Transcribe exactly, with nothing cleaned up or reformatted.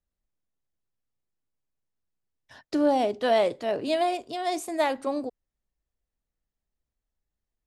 对对对，因为因为现在中国。